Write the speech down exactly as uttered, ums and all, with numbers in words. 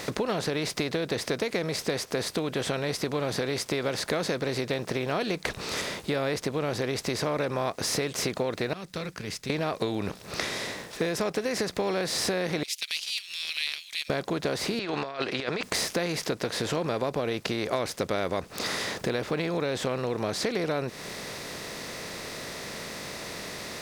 Punase Risti töödest ja tegemistest stuudios on Eesti Punase Risti värske asepresident Riina Allik ja Eesti Punase Risti Saaremaa seltsi koordinaator Kristiina Õun. Saate teises pooles helistame Hiiumaale ja uurime, kuidas Hiiumaal ja miks tähistatakse Soome Vabariigi aastapäeva. Telefoni juures on Urmas Selirand.